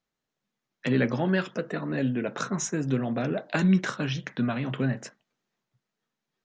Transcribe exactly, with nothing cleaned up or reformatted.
Elle est la grand-mère paternelle de la princesse de Lamballe, amie tragique de Marie-Antoinette.